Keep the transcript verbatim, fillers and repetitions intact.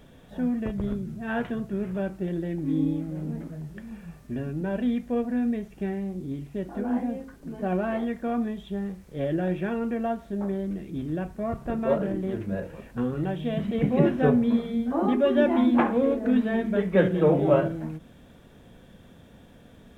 Sous le lit, à ton tour va Pélémie. Le mari pauvre mesquin, il fait tout le travail comme un chien. Et l'argent de la semaine, il l'apporte à Madeleine. On achète des beaux amis, des beaux amis, aux cousins Barthélemy.